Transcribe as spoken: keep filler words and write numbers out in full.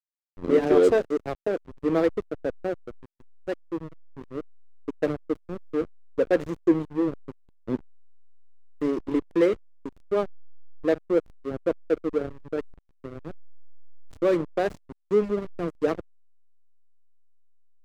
Et alors euh... ça, alors ça, je vais m'arrêter sur cette phrase parce que c'est très connu sujet, et ça l'impression qu'il n'y a pas de juste milieu. C'est les plaies, c'est soit la poste, et encore très peu de la même soit une passe d'au moins quinze yards.